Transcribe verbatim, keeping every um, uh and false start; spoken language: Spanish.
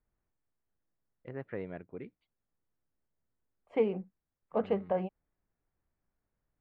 ¿Es de Freddie Mercury? Sí, Mm, ochenta y uno.